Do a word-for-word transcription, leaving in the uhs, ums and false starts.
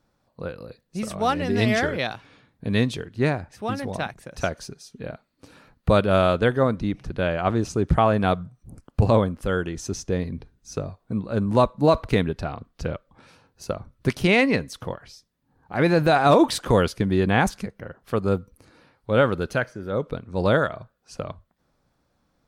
lately. He's so, won I mean, in the injured, area. And injured, yeah. He's won he's in won. Texas. Texas, yeah. But uh, they're going deep today. Obviously, probably not blowing thirty sustained. So and and Lupp, Lupp came to town too. So the Canyons course. I mean, the, the Oaks course can be an ass kicker for the whatever the Texas Open, Valero. So